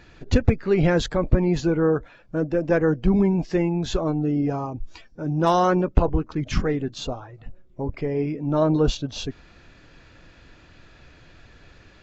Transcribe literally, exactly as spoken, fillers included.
typically has companies that are uh, th that are doing things on the uh, non-publicly traded side, okay, non-listed securities.